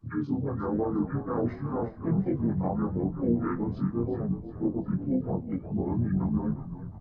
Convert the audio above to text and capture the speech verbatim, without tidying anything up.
其實係有啊，有啲教書啊，咁個門檻又冇高嘅，嗰時都可能個個別拖埋讀兩年咁樣。